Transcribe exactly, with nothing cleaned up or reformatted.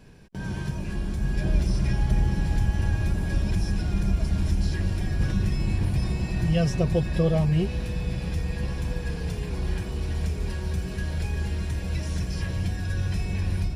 Jazda pod torami.